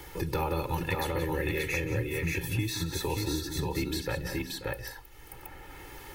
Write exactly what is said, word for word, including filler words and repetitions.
The data on X-ray radiation from diffuse sources in deep space.